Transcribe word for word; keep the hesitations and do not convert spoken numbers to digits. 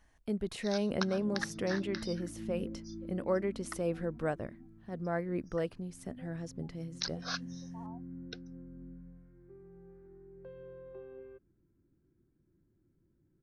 In betraying a nameless stranger to his fate in order to save her brother, had Marguerite Blakeney sent her husband to his death.